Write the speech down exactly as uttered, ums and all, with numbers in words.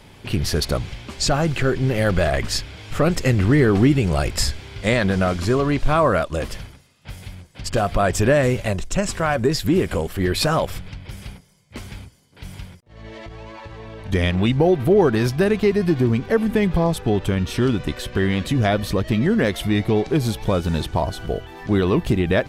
braking system, side curtain airbags, front and rear reading lights, and an auxiliary power outlet. Stop by today and test drive this vehicle for yourself. Dan Wiebold Ford is dedicated to doing everything possible to ensure that the experience you have selecting your next vehicle is as pleasant as possible. We are located at